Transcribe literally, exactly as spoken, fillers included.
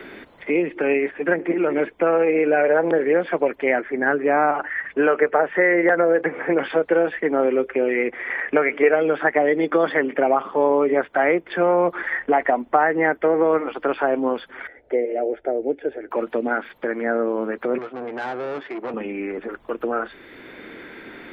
Sí, estoy, estoy tranquilo, no estoy, la verdad, nervioso, porque al final ya lo que pase ya no depende de nosotros, sino de lo que lo que quieran los académicos. El trabajo ya está hecho, la campaña, todo. Nosotros sabemos que ha gustado mucho, es el corto más premiado de todos los nominados y bueno, y es el corto más